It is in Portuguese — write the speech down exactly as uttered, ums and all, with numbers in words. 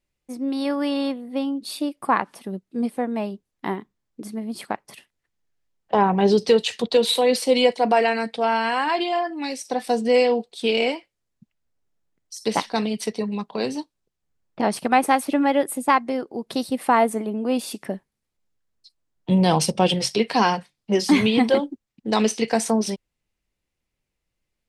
dois mil e vinte e quatro, me formei. Ah, dois mil e vinte e quatro. Ah, mas o teu, tipo, o teu sonho seria trabalhar na tua área, mas para fazer o quê? Tá. Especificamente, você tem alguma coisa? Então, acho que é mais fácil primeiro. Você sabe o que que faz a linguística? Não, você pode me explicar. Resumido, dá uma explicaçãozinha.